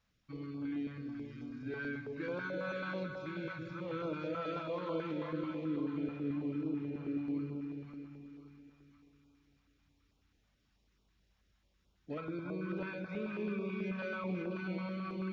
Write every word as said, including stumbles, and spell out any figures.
للزكاة فاعلون والذين هم